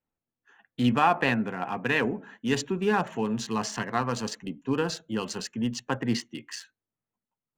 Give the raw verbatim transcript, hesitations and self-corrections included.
Hi va aprendre hebreu i estudià a fons les sagrades escriptures i els escrits patrístics.